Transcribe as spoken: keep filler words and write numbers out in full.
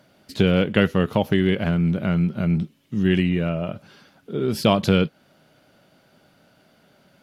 to go for a coffee and and and really uh, start to